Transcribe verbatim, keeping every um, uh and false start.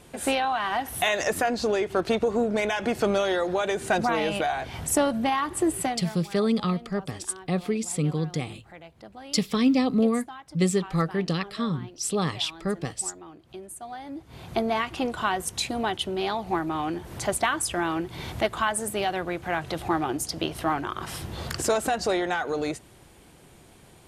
C O S. And essentially, for people who may not be familiar, what essentially right. is that? So that's a syndrome to fulfilling our purpose every single day. To find out more, visit parker.com slash purpose. Insulin, and that can cause too much male hormone, testosterone, that causes the other reproductive hormones to be thrown off. So essentially, you're not released